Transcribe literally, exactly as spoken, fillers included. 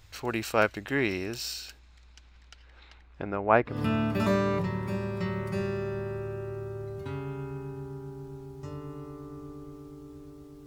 forty-five degrees, and the Y component.